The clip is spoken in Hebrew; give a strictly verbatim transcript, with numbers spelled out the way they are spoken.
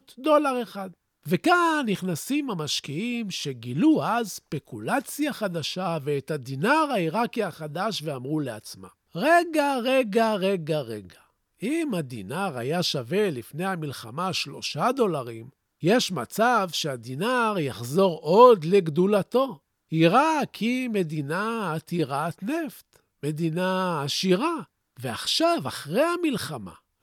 דולר אחד. וכאן נכנסים המשקיעים שגילו אז ספקולציה חדשה ואת הדינר העיראקי החדש ואמרו לעצמם, רגע, רגע, רגע, רגע. אם הדינר היה שווה לפני המלחמה שלושה דולרים, יש מצב שהדינר יחזור עוד לגדולתו. עיראק היא מדינה עתירת נפט, מדינה עשירה, ועכשיו אחרי המלחמה,